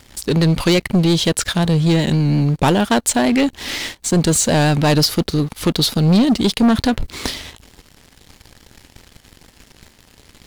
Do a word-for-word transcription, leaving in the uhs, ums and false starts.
In den Projekten, die ich jetzt gerade hier in Ballerat zeige, sind es äh, beides Foto, Fotos von mir, die ich gemacht habe.